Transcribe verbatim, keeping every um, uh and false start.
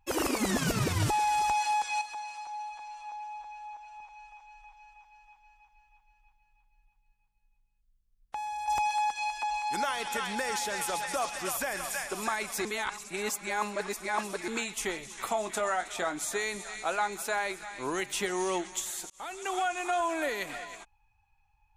United Nations of Dub presents the mighty Here's the Amber, this Amber Dimitri Counteraction, sing alongside Richie Roots and the one and only